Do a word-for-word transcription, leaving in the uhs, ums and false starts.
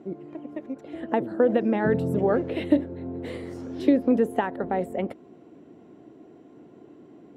I've heard that marriages work. Choosing to sacrifice and